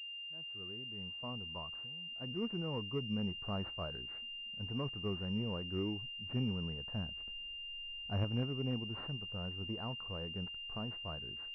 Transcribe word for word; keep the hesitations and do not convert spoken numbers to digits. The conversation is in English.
Naturally, being fond of boxing, I grew to know a good many prize fighters, and to most of those I knew I grew genuinely attached. I have never been able to sympathize with the outcry against prize fighters,